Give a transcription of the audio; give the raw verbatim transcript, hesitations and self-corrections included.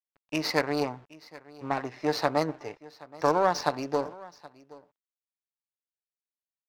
y se ríen maliciosamente. Todo ha salido